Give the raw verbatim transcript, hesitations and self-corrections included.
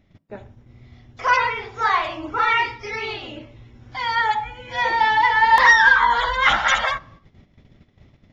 Go. Carpet sliding, part three.